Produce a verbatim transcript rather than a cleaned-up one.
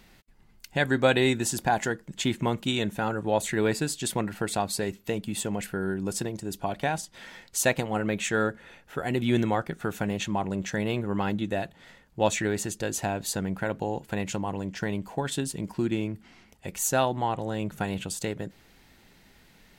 Hey everybody, this is Patrick, the Chief Monkey and founder of Wall Street Oasis. Just wanted to first off say thank you so much for listening to this podcast. Second, want to make sure for any of you in the market for financial modeling training, remind you that Wall Street Oasis does have some incredible financial modeling training courses, including Excel modeling, financial statement.